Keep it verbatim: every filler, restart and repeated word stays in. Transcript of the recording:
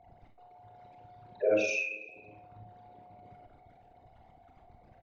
też